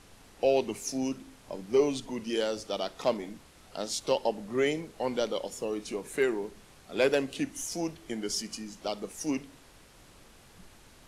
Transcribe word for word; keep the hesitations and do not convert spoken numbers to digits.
all the food of those good years that are coming, and store up grain under the authority of Pharaoh, and let them keep food in the cities, that the food